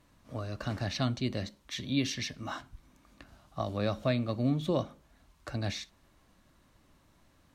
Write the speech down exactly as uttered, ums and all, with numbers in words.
我要看看上帝的旨意是什么啊，我要换一个工作，看看是